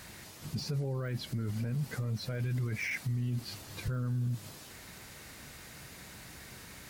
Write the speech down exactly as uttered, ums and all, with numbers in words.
The civil rights movement coincided with Schmid's term